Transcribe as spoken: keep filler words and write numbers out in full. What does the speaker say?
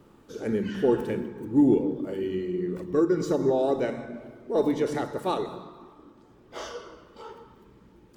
an important rule, a, a burdensome law that, well, we just have to follow.